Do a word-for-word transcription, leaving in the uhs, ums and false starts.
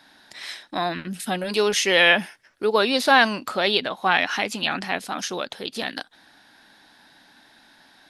嗯，反正就是如果预算可以的话，海景阳台房是我推荐的。